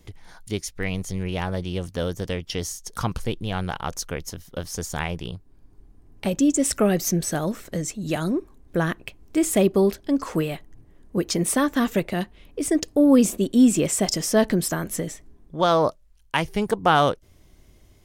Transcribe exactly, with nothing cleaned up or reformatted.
the experience and reality of those that are just completely on the outskirts of, of society. Eddie describes himself as young, black, disabled and queer, which in South Africa isn't always the easiest set of circumstances. Well, I think about